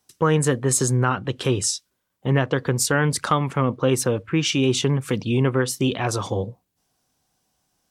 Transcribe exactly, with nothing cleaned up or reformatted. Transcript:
explains that this is not the case, and that their concerns come from a place of appreciation for the university as a whole.